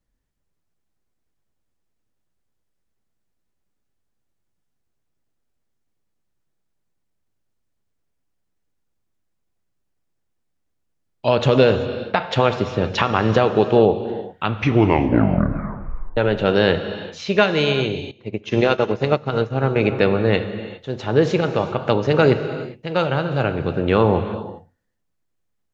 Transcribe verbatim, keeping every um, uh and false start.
어, 저는 딱 정할 수 있어요. 잠 안 자고도 안 피곤하고. 왜냐면 저는 시간이 되게 중요하다고 생각하는 사람이기 때문에 전 자는 시간도 아깝다고 생각이, 생각을 하는 사람이거든요.